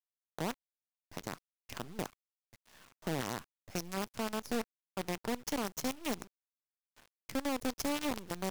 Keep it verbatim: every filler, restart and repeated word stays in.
他叫长鸟。后来啊，他因为犯了罪，而被关进了监狱里。长鸟在监狱里的那